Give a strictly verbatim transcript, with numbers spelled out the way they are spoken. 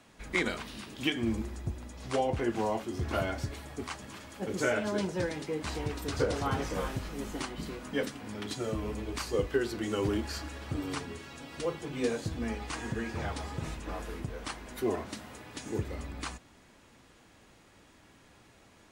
You know, getting wallpaper off is a task. But the ceilings are in good shape, which a lot of times is an issue. Yep, and there's no, there uh, appears to be no leaks. Mm-hmm. What would you estimate the rehab on this property? Four, four thousand.